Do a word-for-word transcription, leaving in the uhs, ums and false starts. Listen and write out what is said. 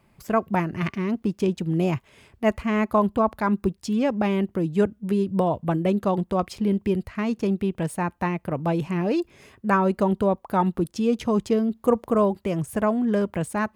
ស្រុកបានអះអាងពីជ័យជំនះដែលថាកងទ័ពកម្ពុជាបានប្រយុទ្ធវាយបកបណ្ដេញកងទ័ពឈ្លានពានថៃចេញពីប្រាសាទតាក្របីហើយដោយកងទ័ពកម្ពុជាឈរជើងគ្រប់គ្រងទាំងស្រុងលើប្រាសាទ